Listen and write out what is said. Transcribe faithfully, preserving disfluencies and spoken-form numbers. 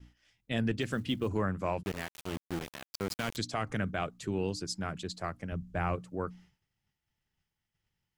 and the different people who are involved in actually doing that. So it's not just talking about tools. It's not just talking about work